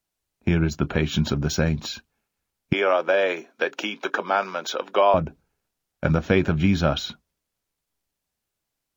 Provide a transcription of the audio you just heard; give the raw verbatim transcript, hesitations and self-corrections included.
Here is the patience of the saints. Here are they that keep the commandments of God, and the faith of Jesus.